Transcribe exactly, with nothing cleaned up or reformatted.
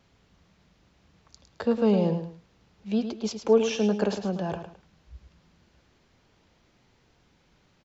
квн вид из польши на краснодар